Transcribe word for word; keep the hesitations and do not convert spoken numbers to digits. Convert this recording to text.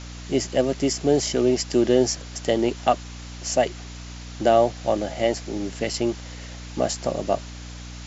It's advertisement showing students standing upside down on a hands refreshing much talked about